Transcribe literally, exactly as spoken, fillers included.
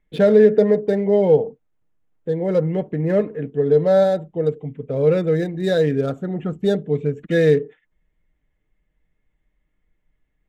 Chale, yo también tengo, tengo la misma opinión. El problema con las computadoras de hoy en día y de hace muchos tiempos es que